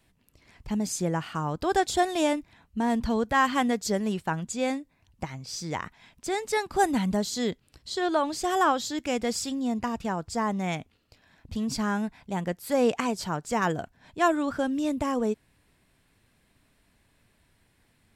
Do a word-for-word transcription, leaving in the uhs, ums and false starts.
他们写了好多的春联，满头大汗的整理房间。但是啊，真正困难的是，是龙虾老师给的新年大挑战呢。平常两个最爱吵架了，要如何面带微